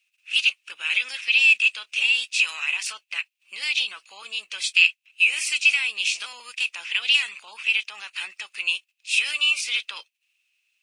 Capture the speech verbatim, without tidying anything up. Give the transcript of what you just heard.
フィリップ・バルムフレーデと定位置を争ったヌーリの後任として、ユース時代に指導を受けたフロリアン・コーフェルトが監督に就任すると、